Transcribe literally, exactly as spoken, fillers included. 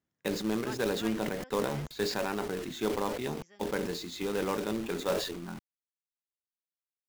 Els membres de la Junta Rectora cessaran a petició pròpia o per decisió de l'òrgan que els va designar.